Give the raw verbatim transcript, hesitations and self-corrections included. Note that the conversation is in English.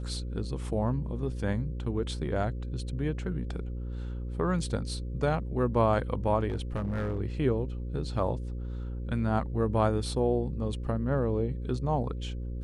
x is the form of the thing to which the act is to be attributed. For instance, that whereby a body is primarily healed is health, and that whereby the soul knows primarily is knowledge.